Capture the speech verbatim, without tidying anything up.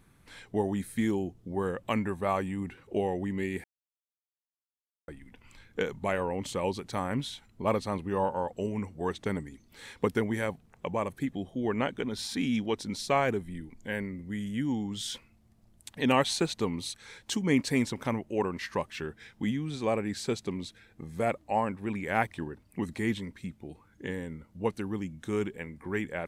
where we feel we're undervalued or we may be valued by our own selves at times. A lot of times we are our own worst enemy. But then we have a lot of people who are not going to see what's inside of you, and we use in our systems to maintain some kind of order and structure. We use a lot of these systems that aren't really accurate with gauging people and what they're really good and great at.